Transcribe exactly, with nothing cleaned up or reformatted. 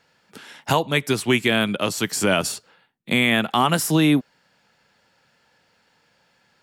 help make this weekend a success. And honestly,